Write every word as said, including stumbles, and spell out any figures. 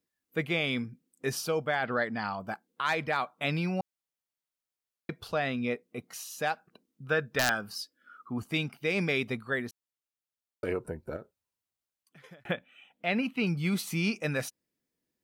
the game is so bad right now that I doubt anyone playing it except the devs who think they made the greatest. I hope think that. Anything you see in the